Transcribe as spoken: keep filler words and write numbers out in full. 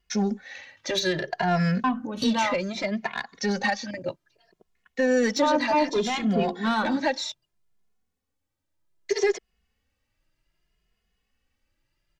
书，就是嗯，啊、一拳一拳打，就是他是那个，对对对，就是他他去驱魔，啊、然后他去，对对对。